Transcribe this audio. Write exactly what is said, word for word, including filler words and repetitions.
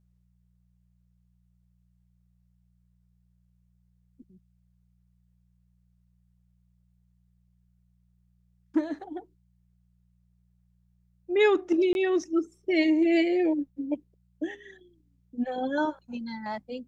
Meu Deus do céu! Não, menina, tem